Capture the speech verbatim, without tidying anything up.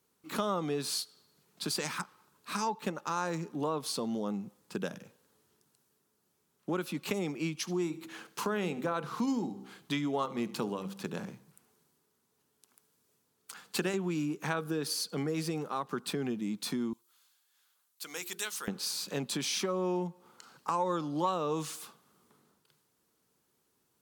come is to say, how, how can I love someone today? What if you came each week praying, God, who do you want me to love today? Today we have this amazing opportunity to, to make a difference and to show our love